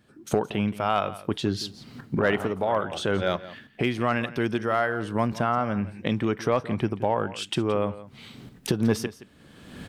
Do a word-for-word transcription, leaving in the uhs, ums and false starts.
fourteen five, which is ready for the barge. So yeah. he's running it through the dryers one time and into a truck into the barge to uh to the Mississippi.